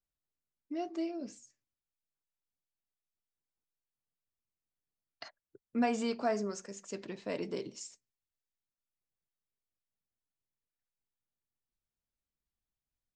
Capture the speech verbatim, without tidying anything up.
Meu Deus. Mas e quais músicas que você prefere deles?